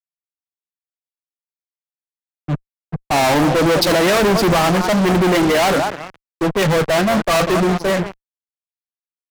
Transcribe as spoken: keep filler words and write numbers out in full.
हाँ, उनको भी अच्छा लगेगा और इसी बहाने सब मिल भी लेंगे यार, क्योंकि होता है ना काफी दिन से